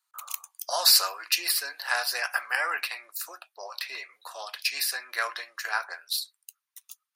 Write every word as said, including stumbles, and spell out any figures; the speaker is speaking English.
Also, Gießen has an American football team called Gießen Golden Dragons.